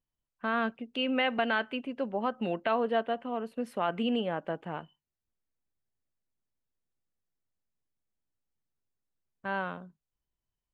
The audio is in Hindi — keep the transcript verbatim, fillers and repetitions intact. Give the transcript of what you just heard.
हाँ, क्योंकि मैं बनाती थी तो बहुत मोटा हो जाता था और उसमें स्वाद ही नहीं आता था। हाँ।